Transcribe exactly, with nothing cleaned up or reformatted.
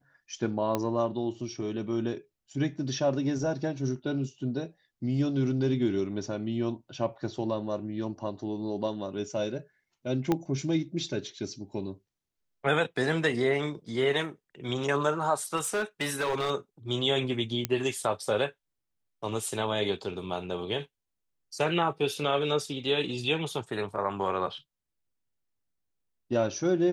İşte mağazalarda olsun şöyle böyle sürekli dışarıda gezerken çocukların üstünde minyon ürünleri görüyorum. Mesela minyon şapkası olan var, minyon pantolonu olan var vesaire. Yani çok hoşuma gitmişti açıkçası bu konu. Evet, benim de yeğen, yeğenim Minyonların hastası. Biz de onu Minyon gibi giydirdik sapsarı. Onu sinemaya götürdüm ben de bugün. Sen ne yapıyorsun abi? Nasıl gidiyor? İzliyor musun film falan bu aralar? Ya şöyle